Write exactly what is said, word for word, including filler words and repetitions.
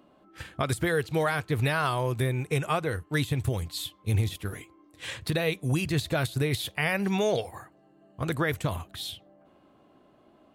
Are the spirits more active now than in other recent points in history? Today, we discuss this and more on the Grave Talks.